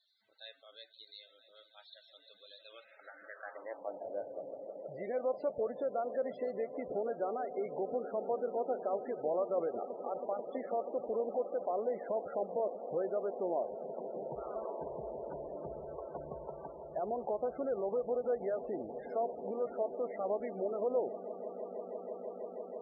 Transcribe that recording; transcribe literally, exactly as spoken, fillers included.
কোথায় পাবে কি নিয়মে হবে পাঁচটা শব্দ বলে দেবো, জিনের বাদশা পরিচয় দানকারী সেই ব্যক্তি ফোনে জানায় এই গোপন সম্পদের কথা কাউকে বলা যাবে না, আর পাঁচটি শর্ত পূরণ করতে পারলেই সব সম্পদ হয়ে যাবে তোমার। এমন কথা শুনে লোভে পড়ে যায় ইয়াসিন। সবগুলো শর্ত স্বাভাবিক মনে হলেও